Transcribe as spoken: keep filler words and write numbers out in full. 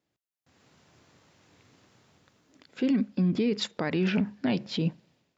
фильм индеец в париже найти